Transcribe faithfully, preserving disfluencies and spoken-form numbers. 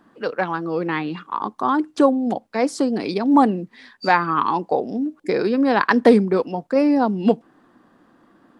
được rằng là người này họ có chung một cái suy nghĩ giống mình, và họ cũng kiểu giống như là anh tìm được một cái mục